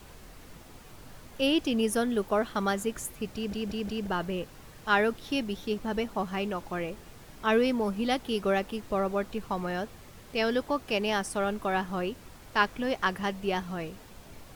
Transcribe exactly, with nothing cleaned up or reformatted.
এই তিনিজন লোকৰ সামাজিক স্থিতি বাবে আৰক্ষীয়ে বিশেষভাৱে সহায় নকৰে আৰু এই মহিলা কেইগৰাকীক পৰৱৰ্তী সময়ত তেওঁলোকক কেনে আচৰণ কৰা হয় তাক লৈ আঘাত দিয়া হয়।